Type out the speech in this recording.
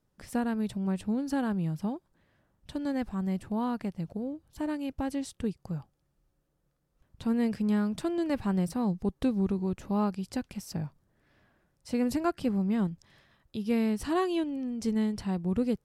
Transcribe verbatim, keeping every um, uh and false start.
그 사람이 정말 좋은 사람이어서 첫눈에 반해 좋아하게 되고 사랑에 빠질 수도 있고요. 저는 그냥 첫눈에 반해서 뭣도 모르고 좋아하기 시작했어요. 지금 생각해보면 이게 사랑이었는지는 잘 모르겠지만